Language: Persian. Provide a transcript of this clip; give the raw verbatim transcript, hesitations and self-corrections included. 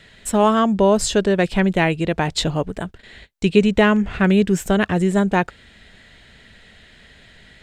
ساعت هم باز شده و کمی درگیر بچه ها بودم. دیگه دیدم همه دوستان عزیزم در